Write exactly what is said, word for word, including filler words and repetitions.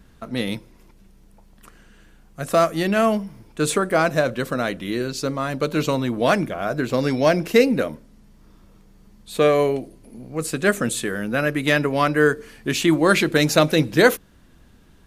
Not me. I thought, you know, does her God have different ideas than mine? But there's only one God. There's only one kingdom. So what's the difference here? And then I began to wonder, is she worshiping something different?